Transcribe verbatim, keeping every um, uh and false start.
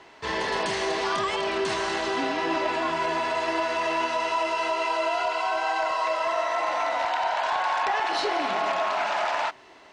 Dankeschön.